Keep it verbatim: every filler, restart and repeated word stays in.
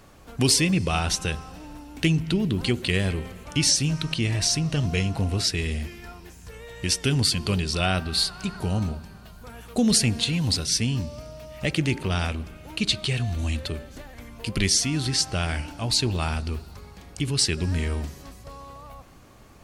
Você me basta. Tem tudo o que eu quero e sinto que é assim também com você. Estamos sintonizados e como? Como sentimos assim? É que declaro que te quero muito, que preciso estar ao seu lado e você do meu.